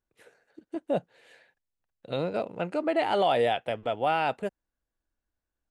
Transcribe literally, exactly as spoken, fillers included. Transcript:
เออก็มันก็ไม่ได้อร่อยอ่ะแต่แบบว่าเพื่อน